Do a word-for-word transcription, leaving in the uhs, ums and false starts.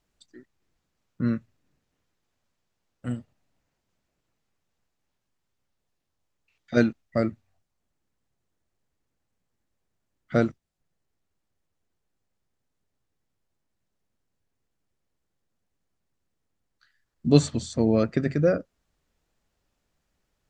مم. مم. حلو حلو. حلو. بص بص هو كده كده.